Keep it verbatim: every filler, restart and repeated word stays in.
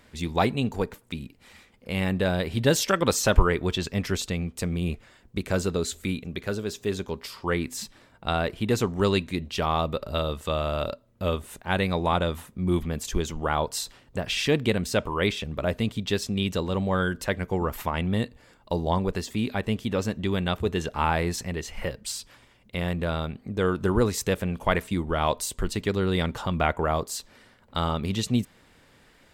You lightning quick feet. And uh, he does struggle to separate, which is interesting to me because of those feet and because of his physical traits. Uh, he does a really good job of uh, of adding a lot of movements to his routes that should get him separation, but I think he just needs a little more technical refinement along with his feet. I think he doesn't do enough with his eyes and his hips. And um, they're they're really stiff in quite a few routes, particularly on comeback routes. Um, he just needs